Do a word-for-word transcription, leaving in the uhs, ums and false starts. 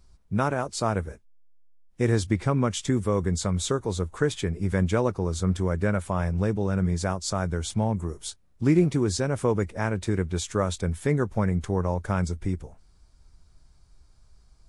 Not outside of it. It has become much too vogue in some circles of Christian evangelicalism to identify and label enemies outside their small groups, leading to a xenophobic attitude of distrust and finger-pointing toward all kinds of people.